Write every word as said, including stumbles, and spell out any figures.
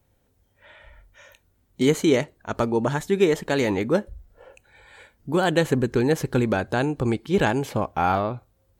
Iya sih ya, apa gue bahas juga ya sekalian ya gue. Gue ada sebetulnya sekelibatan pemikiran soal